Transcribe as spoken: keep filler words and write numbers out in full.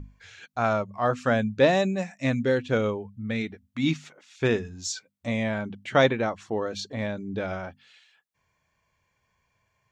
Uh, our friend Ben Anberto made beef fizz and tried it out for us, and uh,